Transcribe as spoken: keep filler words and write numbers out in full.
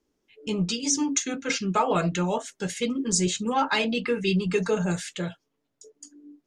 In diesem typischen Bauerndorf befinden sich nur einige wenige Gehöfte.